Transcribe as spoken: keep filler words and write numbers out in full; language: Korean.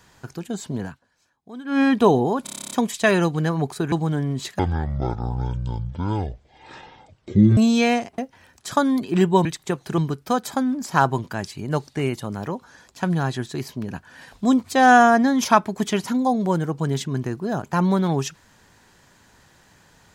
또 좋습니다. 오늘도 청취자 여러분의 목소리를 보는 시간을 마련했는데요. 공이의 천일 번을 직접 들음부터 천사 번까지 넉 대의 전화로 참여하실 수 있습니다. 문자는 샤프 구칠삼공 번으로 보내시면 되고요. 단문은 오십 번.